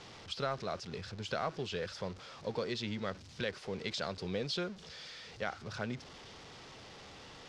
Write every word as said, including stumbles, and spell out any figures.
op straat laten liggen. Dus de APOL zegt van, ook al is er hier maar plek voor een x aantal mensen, ja, we gaan niet